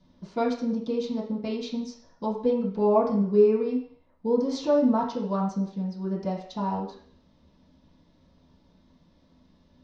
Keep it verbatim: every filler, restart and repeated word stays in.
The first indication of impatience, of being bored and weary, will destroy much of one's influence with a deaf child.